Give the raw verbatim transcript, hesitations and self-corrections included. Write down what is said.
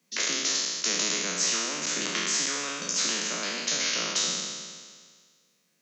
Delegation für die Beziehungen zu den Vereinigten Staaten.